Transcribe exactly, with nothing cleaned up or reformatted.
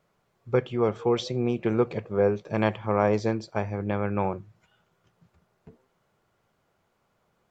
But you are forcing me to look at wealth and at horizons I have never known.